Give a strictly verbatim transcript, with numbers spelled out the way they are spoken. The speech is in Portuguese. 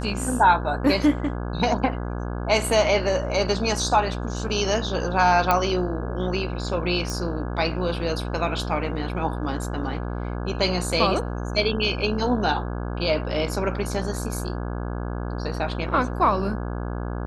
isso. Não dava. Essa é, de, é das minhas histórias preferidas. Já, já li um livro sobre isso, pai, duas vezes, porque adoro a história mesmo. É um romance também. E tem a série, a série em, em alemão, que é, é sobre a princesa Sissi. Não sei se sabes quem é. Ah, qual?